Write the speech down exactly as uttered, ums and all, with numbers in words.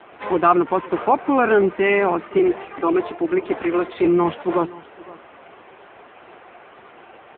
odavno postao popularan, te osim domaće publike privlači mnoštvo gosta.